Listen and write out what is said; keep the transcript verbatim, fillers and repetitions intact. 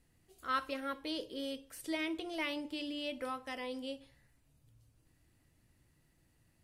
आप यहाँ पे एक स्लैंटिंग लाइन के लिए ड्रॉ कराएंगे।